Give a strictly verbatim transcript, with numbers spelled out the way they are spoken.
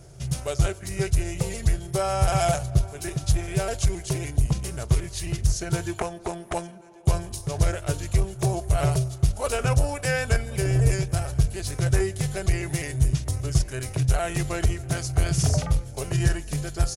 ba zafi yake yi min ba, bale in ce ya cuce ni. Ina barci sai na ji kwan kwan kwan kwan kamar a jikin kofa, ko da na bude nan leka ke shiga dai kika neme ni. Fuskar ki ta yi bari fes fes, kwaliyar ki ta tas